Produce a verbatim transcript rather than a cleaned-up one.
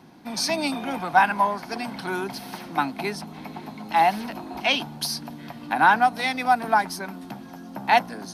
A singing group of animals that includes monkeys and apes. And I'm not the only one who likes them. Adders